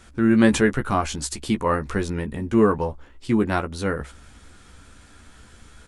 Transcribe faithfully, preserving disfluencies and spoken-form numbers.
The rudimentary precautions to keep our imprisonment endurable he would not observe.